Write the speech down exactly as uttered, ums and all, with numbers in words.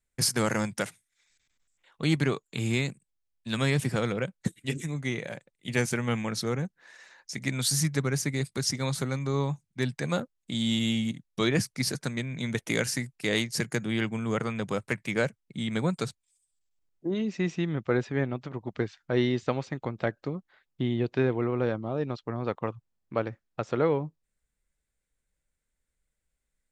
Eso te va a reventar. Oye, pero eh, no me había fijado la hora. Ya tengo que ah, ir a hacerme almuerzo ahora. Así que no sé si te parece que después sigamos hablando del tema y podrías quizás también investigar si que hay cerca tuyo algún lugar donde puedas practicar y me cuentas. Sí, sí, sí, me parece bien, no te preocupes. Ahí estamos en contacto y yo te devuelvo la llamada y nos ponemos de acuerdo. Vale, hasta luego.